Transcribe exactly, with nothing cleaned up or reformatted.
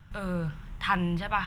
เออทันใช่ปะ